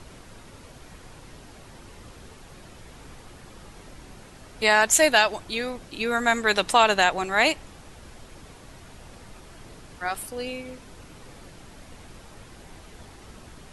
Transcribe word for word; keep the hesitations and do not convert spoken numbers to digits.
Yeah, I'd say that one. You you remember the plot of that one, right? Roughly.